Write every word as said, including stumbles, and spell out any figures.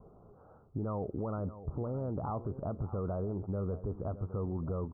You know, when I planned out this episode, I didn't know that this episode would go